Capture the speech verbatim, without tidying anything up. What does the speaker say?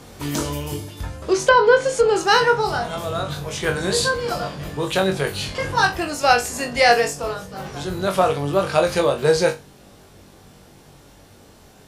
Ustam nasılsınız? Merhabalar. Merhabalar, hoş geldiniz. Sizi tanıyalım. Volkan İpek. Ne farkınız var sizin diğer restoranlardan? Bizim ne farkımız var? Kalite var, lezzet.